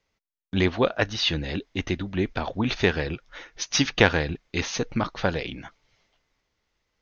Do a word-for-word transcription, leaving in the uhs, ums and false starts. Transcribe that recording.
Les voix additionnelles étaient doublées par Will Ferrell, Steve Carell et Seth MacFarlane.